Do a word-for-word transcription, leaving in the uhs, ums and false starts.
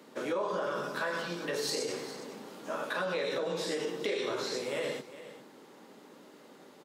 ယောဟန်အခန်းကြီးยี่สิบအခန်းငယ်三十一မှာဆိုရင်